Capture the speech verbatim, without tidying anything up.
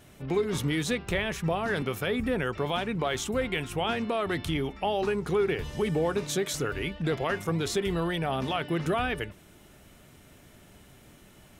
Blues music, cash bar, and buffet dinner provided by Swig and Swine Barbecue, all included. We board at six thirty, depart from the City Marina on Lockwood Drive, and